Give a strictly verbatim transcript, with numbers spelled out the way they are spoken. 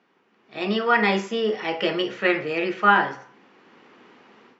Anyone I see, I can make friends very fast.